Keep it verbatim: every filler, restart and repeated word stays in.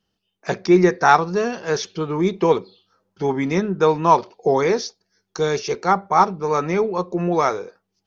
Aquella tarda es produí torb, provinent del nord-oest, que aixecà part de la neu acumulada.